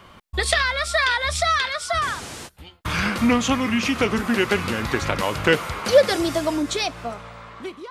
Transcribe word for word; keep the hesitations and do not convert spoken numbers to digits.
Lo so, lo so, lo so, lo so! Non sono riuscita a dormire per niente stanotte. Io ho dormito come un ceppo.